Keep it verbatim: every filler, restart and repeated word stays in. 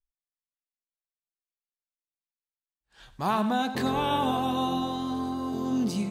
Mama called you.